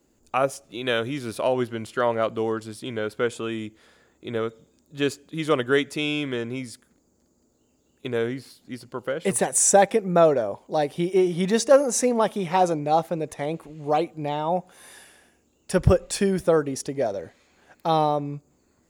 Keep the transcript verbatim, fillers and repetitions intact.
I, you know, he's just always been strong outdoors, just, you know, especially, you know, just he's on a great team and he's, you know, he's he's a professional. It's that second moto. Like, he he just doesn't seem like he has enough in the tank right now to put two thirties together. Um,